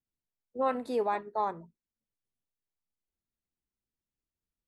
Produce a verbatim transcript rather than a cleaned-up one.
งอนกี่วันก่อน